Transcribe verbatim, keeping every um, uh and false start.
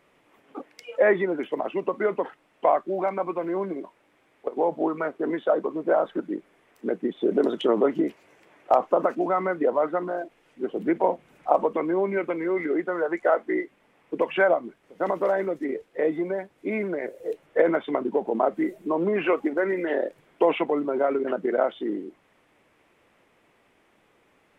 Έγινε και στο Μασού, το οποίο το, το ακούγαμε από τον Ιούνιο. Εγώ που είμαστε εμείς υποτίθεται άσχετοι με τις δέμες ξενοδόχοι, αυτά τα ακούγαμε, διαβάζαμε στον τύπο από τον Ιούνιο τον Ιούλιο. Ήταν δηλαδή κάτι που το ξέραμε. Το θέμα τώρα είναι ότι έγινε, είναι ένα σημαντικό κομμάτι. Νομίζω ότι δεν είναι τόσο πολύ μεγάλο για να επηρεάσει